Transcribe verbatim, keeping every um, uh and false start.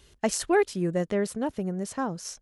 I swear to you that there is nothing in this house.